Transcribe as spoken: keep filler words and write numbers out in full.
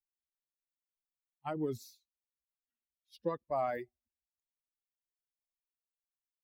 I was struck by